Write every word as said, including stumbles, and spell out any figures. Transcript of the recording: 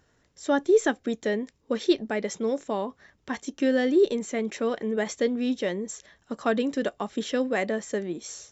Swathis of Britain were hit by the snowfall, particularly in central and western regions, according to the official weather service.